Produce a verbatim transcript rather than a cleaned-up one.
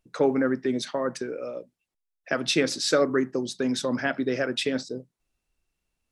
COVID and everything, it's hard to uh, have a chance to celebrate those things. So I'm happy they had a chance to